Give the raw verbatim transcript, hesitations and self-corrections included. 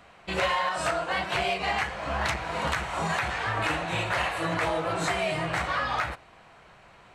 Ja, zo mijn dingen. In die tijd van boven zeeën.